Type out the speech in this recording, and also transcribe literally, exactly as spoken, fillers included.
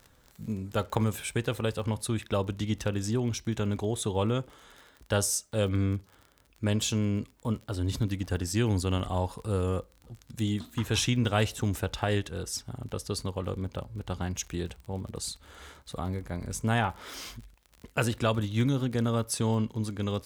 da kommen wir später vielleicht auch noch zu, ich glaube, Digitalisierung spielt da eine große Rolle, dass ähm, Menschen, und also nicht nur Digitalisierung, sondern auch äh, wie, wie verschieden Reichtum verteilt ist, ja, dass das eine Rolle mit da, mit da reinspielt, warum man das so angegangen ist. Naja, also ich glaube, die jüngere Generation, unsere Generation,